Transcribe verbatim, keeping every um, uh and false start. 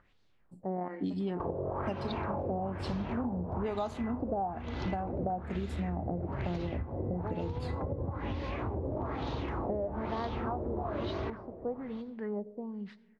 É, E tá tudo perfeito, é muito bonito. E eu gosto muito da, da, da atriz, né? A Victoria Pedretti. é verdade, nossa, esse discurso foi lindo e assim,